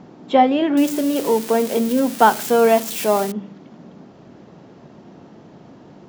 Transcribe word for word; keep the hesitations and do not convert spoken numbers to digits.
Jaleel recently opened a new Bakso restaurant.